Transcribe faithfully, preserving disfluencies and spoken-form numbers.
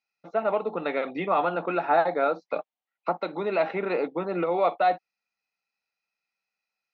بس إحنا برضه كنا جامدين وعملنا كل حاجة يا اسطى، حتى الجون الأخير الجون اللي هو بتاع